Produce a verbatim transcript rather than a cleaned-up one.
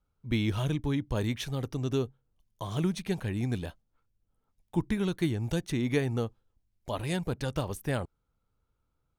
ബീഹാറിൽ പോയി പരീക്ഷ നടത്തുന്നത് ആലോചിക്കാൻ കഴിയുന്നില്ല. കുട്ടികളൊക്കെ എന്താ ചെയ്യുക എന്ന് പറയാൻ പറ്റാത്ത അവസ്ഥയാണ്.